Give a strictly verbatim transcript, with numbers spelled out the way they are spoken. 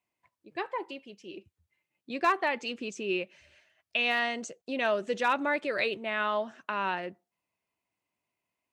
you got that D P T. You got that D P T. And, you know, the job market right now, uh,